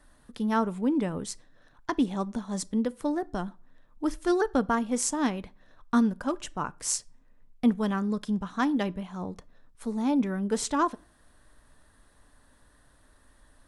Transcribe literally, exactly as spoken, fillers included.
Looking out of windows, I beheld the husband of Philippa, with Philippa by his side, on the coach-box. And when on looking behind I beheld Philander and Gustavus.